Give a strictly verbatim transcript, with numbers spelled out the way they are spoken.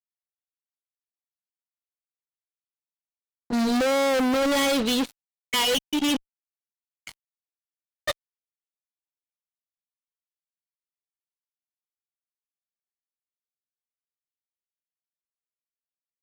No, no la he visto. La he querido.